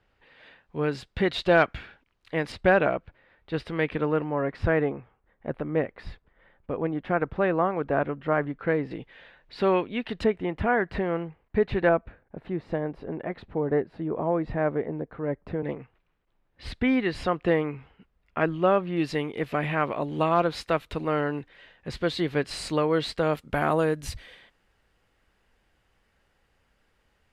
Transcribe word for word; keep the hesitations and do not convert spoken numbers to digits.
was pitched up and sped up just to make it a little more exciting at the mix. But when you try to play along with that, it'll drive you crazy. So you could take the entire tune, pitch it up a few cents, and export it so you always have it in the correct tuning. Speed is something I love using if I have a lot of stuff to learn, especially if it's slower stuff, ballads.